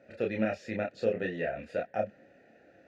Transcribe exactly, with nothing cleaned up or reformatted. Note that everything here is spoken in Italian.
di massima sorveglianza.